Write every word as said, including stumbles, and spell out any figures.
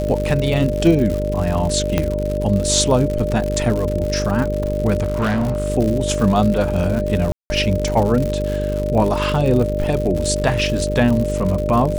What can the ant do, I ask you, on the slope of that terrible trap, where the ground falls from under her in a rushing torrent, while a hail of pebbles dashes down from above?